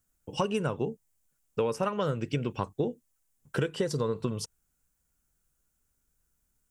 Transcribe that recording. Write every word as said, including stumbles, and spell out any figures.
확인하고 너가 사랑받는 느낌도 받고 그렇게 해서 너는 좀